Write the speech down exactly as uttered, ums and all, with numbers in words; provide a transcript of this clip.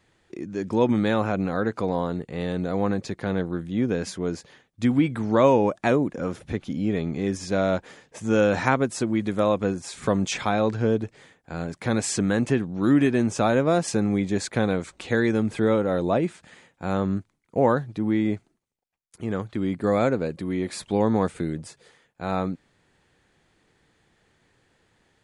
the Globe and Mail had an article on, and I wanted to kind of review this, was, do we grow out of picky eating? Is uh, the habits that we develop as from childhood uh, kind of cemented, rooted inside of us, and we just kind of carry them throughout our life? Um, or do we, you know, do we grow out of it? Do we explore more foods? Um,